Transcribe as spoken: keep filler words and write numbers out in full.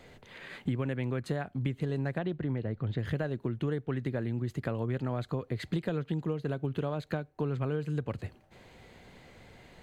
Ibone Bengoechea, vicelehendakari primera y consejera de Cultura y Política Lingüística al Gobierno vasco, explica los vínculos de la cultura vasca con los valores del deporte.